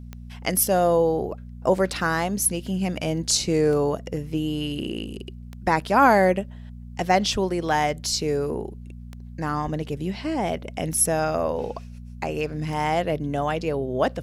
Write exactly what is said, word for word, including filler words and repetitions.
And so over time, sneaking him into the backyard eventually led to, now I'm going to give you head. And so I gave him head. I had no idea what the